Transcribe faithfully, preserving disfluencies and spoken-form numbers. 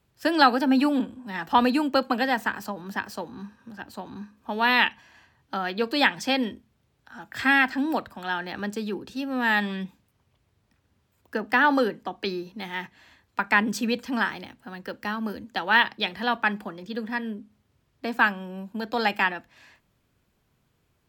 ซึ่งเราก็จะไม่ยุ่งอ่าพอไม่ยุ่งปุ๊บมันก็จะสะสมสะสมสะสมเพราะว่าเอ่อยกตัวอย่างเช่นค่าทั้งหมดของเราเนี่ยมันจะอยู่ที่ประมาณเกือบ เก้าหมื่น ต่อปีนะคะประกันชีวิตทั้งหลายเนี่ยประมาณเกือบ เก้าหมื่น แต่ว่าอย่างถ้าเราปันผลอย่างที่ทุกท่านได้ฟังเมื่อต้นรายการแบบ